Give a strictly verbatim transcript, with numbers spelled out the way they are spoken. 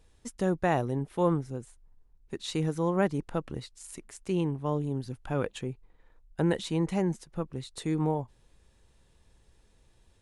Miss Dobell informs us that she has already published sixteen volumes of poetry and that she intends to publish two more.